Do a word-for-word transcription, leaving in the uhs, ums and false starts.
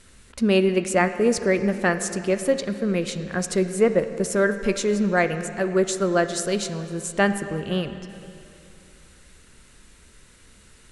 made it exactly as great an offense to give such information as to exhibit the sort of pictures and writings at which the legislation was ostensibly aimed.